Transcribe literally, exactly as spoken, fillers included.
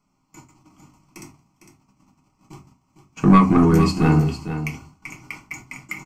Trim off my waistband.